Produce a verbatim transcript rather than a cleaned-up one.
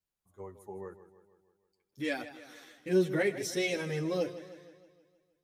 going forward. Yeah, it was great to see. And I mean, look,